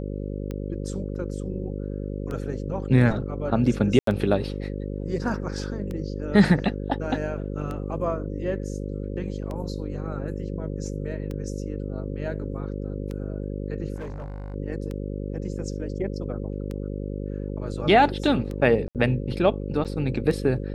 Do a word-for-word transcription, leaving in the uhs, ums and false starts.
Bezug dazu oder vielleicht noch nicht, Ja, aber haben die das von dir ist dann vielleicht. ja, wahrscheinlich. Äh, daher, äh, aber jetzt denke ich auch so, ja, hätte ich mal ein bisschen mehr investiert oder mehr gemacht, dann äh, hätte ich vielleicht noch, hätte, hätte ich das vielleicht jetzt sogar noch gemacht. Aber so habe ich Ja, das jetzt, stimmt, weil wenn ich glaube, du hast so eine gewisse